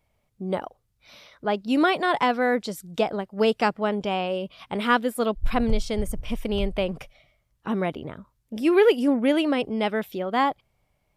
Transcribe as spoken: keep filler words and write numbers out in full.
No. Like, you might not ever just get, like, wake up one day and have this little premonition, this epiphany, and think, I'm ready now. You really, you really might never feel that.